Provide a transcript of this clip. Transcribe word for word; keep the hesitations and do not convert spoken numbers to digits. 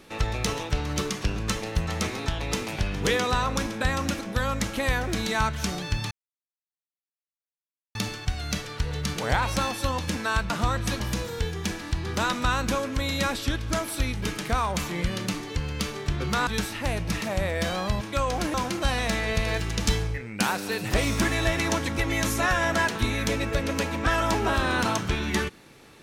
Well, I went down to the Grundy County auction, where I saw something I'd my heart said. My mind told me I should proceed with caution, but I just had to have go on that. And I said, hey, pretty lady, won't you give me a sign? I'd give anything to make you mine on mine. I'll be